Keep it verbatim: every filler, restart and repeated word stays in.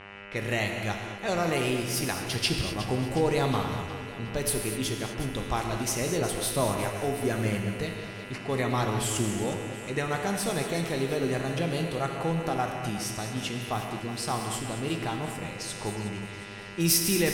che regga. E allora lei si lancia e ci prova con Cuore amaro, un pezzo che dice che appunto parla di sé e della sua storia. Ovviamente il cuore amaro è suo, ed è una canzone che anche a livello di arrangiamento racconta l'artista. Dice infatti che è un sound sudamericano fresco, quindi in stile